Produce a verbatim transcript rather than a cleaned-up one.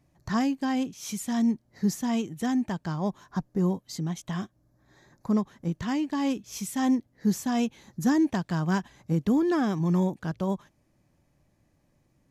対外資産負債残高を発表しました。この対外資産負債残高はどんなものかと